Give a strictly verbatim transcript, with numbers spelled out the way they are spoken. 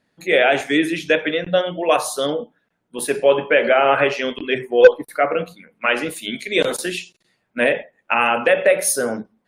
que é, às vezes, dependendo da angulação, você pode pegar a região do nervo óptico e ficar branquinho. Mas, enfim, em crianças, né, a detecção